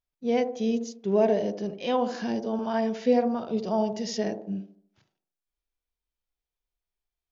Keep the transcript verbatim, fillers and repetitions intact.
Eartiids duorre it in eeuwigheid om mei in firma útein te setten.